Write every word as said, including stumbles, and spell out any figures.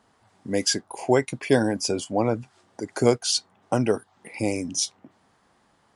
Makes a quick appearance as one of the Cook's underhands.